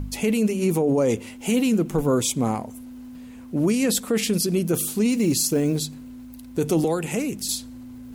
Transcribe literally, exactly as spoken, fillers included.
hating the evil way, hating the perverse mouth. We as Christians need to flee these things that the Lord hates.